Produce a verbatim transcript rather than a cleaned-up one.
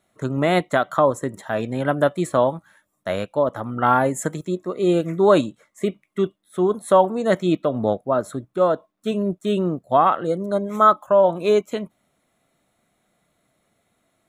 ถึงแม้จะเข้าเส้นชัยในลำดับที่สองแต่ก็ทำลายสถิติตัวเองด้วย สิบจุดศูนย์สอง วินาทีต้องบอกว่าสุดยอดจริงๆคว้าเหรียญเงินมาครองเอเชียน